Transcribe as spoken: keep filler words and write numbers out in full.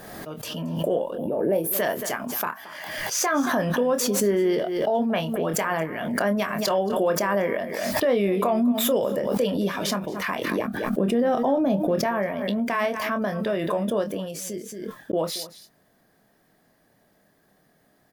有听过有类似的讲法，像很多其实欧美国家的人跟亚洲国家的人对于工作的定义好像不太一样。我觉得欧美国家的人应该他们对于工作的定义是我